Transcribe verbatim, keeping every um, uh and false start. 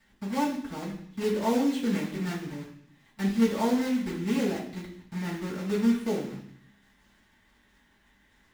For one club he had always remained a member, and he had already been re-elected a member of the Reform.